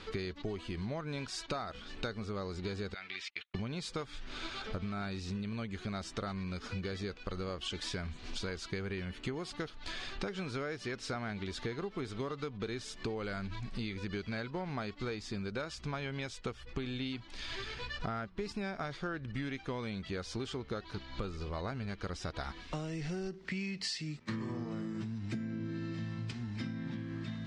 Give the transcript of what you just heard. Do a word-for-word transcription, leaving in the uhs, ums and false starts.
эпохи Morning Star, так называлась газета английских коммунистов, одна из немногих иностранных газет, продававшихся в советское время в киосках. Также называется эта самая английская группа из города Бристоля. Их дебютный альбом «My Place in the Dust», «Мое место в пыли». А песня «I heard beauty calling», я слышал, как позвала меня красота. I heard beauty calling.